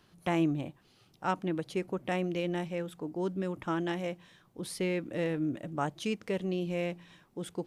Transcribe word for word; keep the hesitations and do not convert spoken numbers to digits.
Time ہے. آپ نے بچے کو ٹائم دینا ہے, اس کو گود میں اٹھانا ہے, اس سے بات چیت کرنی ہے, اس کو